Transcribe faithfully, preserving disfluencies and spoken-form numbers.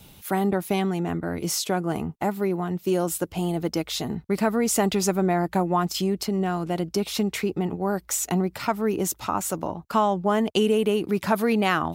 friend or family member is struggling. Everyone feels the pain of addiction. Recovery Centers of America wants you to know that addiction treatment works and recovery is possible. Call one eight eight eight recovery now